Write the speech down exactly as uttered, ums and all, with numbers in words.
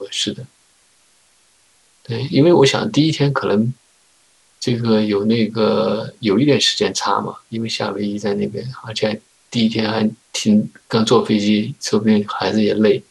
合适的。对，因为我想第一天可能这个有那个有一点时间差嘛，因为夏威夷在那边，而且第一天还停刚坐飞机，说不定孩子也累。